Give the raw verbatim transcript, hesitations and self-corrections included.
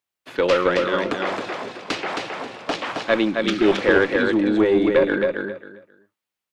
filler right now. Having equal parity is way better.